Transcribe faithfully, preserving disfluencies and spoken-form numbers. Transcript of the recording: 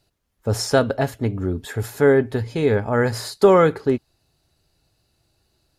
The sub-ethnic groups referred to here are historically